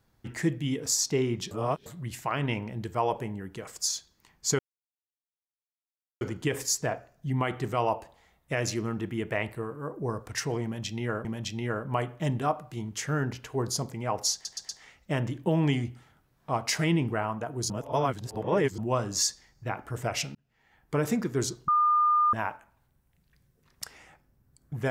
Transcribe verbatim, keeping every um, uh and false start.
It could be a stage of refining and developing your gifts. So the gifts that you might develop as you learn to be a banker or, or a petroleum engineer, an engineer might end up being turned towards something else. And the only uh, training ground that was all I've was that profession. But I think that there's that.